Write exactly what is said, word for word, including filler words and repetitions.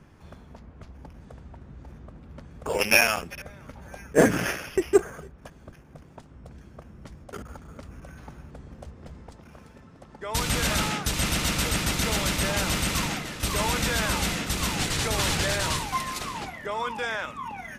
Going down. Going down. Going down. Going down. Going down. Going down.